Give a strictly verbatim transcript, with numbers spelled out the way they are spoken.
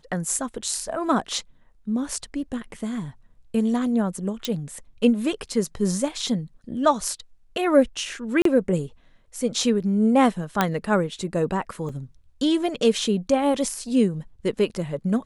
and suffered so much must be back there, in Lanyard's lodgings, in Victor's possession, lost irretrievably, since she would never find the courage to go back for them. Even if she dared assume that Victor had not